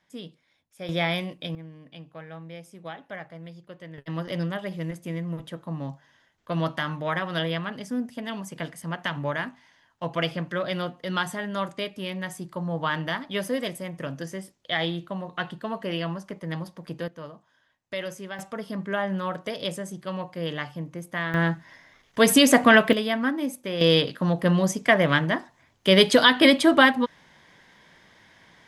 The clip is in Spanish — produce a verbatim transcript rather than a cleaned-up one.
Sí, si allá en, en, en Colombia es igual, pero acá en México tenemos, en unas regiones tienen mucho como, como tambora, bueno, le llaman, es un género musical que se llama tambora, o por ejemplo, en, o- en más al norte tienen así como banda. Yo soy del centro, entonces ahí como, aquí como que digamos que tenemos poquito de todo, pero si vas, por ejemplo, al norte, es así como que la gente está pues sí, o sea, con lo que le llaman este, como que música de banda, que de hecho, ah, que de hecho Bad